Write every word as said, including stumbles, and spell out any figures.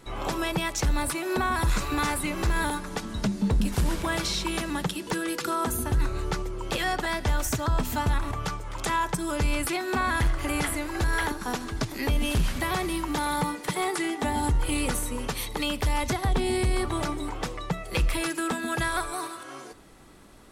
Umeniacha mazima, mazima. Kikubwa heshima, kipi ulikosa? Iwe beda usofa, tatu lizima, lizima. Nilidhani mapenzi rahisi, nikajaribu, nikaidhurumu nao.